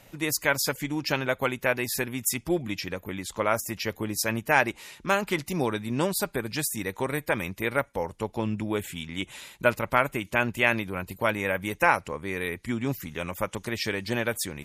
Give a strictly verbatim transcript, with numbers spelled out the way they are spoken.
Di scarsa fiducia nella qualità dei servizi pubblici, da quelli scolastici a quelli sanitari, ma anche il timore di non saper gestire correttamente il rapporto con due figli. D'altra parte, i tanti anni durante i quali era vietato avere più di un figlio hanno fatto crescere generazioni